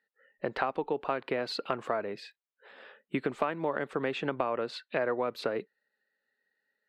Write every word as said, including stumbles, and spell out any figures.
and topical podcasts on Fridays. You can find more information about us at our website,